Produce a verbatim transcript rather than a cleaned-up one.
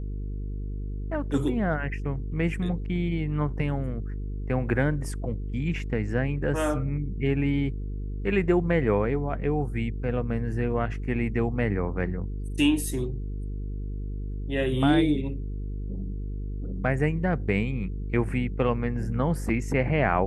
Eu também Eu, acho, mesmo que não tenham, tenham grandes conquistas, ainda ah, assim ele ele deu o melhor. Eu, a- eu vi, pelo menos eu acho que ele deu o melhor, velho. sim, sim. E Mas, aí, mas ainda bem, eu vi, pelo menos não sei se é real.